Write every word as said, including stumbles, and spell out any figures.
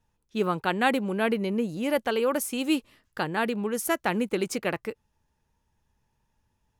இவன் கண்ணாடி முன்னாடி நின்னு ஈரத் தலையோட சீவி, கண்ணாடி முழுசா தண்ணி தெளிச்சு கெடக்கு.